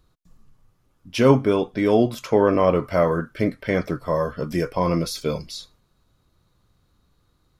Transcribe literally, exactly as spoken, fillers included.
Joe built the old Toronado-powered Pink Panther car of the eponymous films.